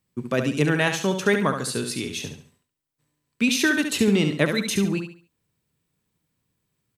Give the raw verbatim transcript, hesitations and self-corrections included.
by the International Trademark Association. Be sure to tune in every two weeks.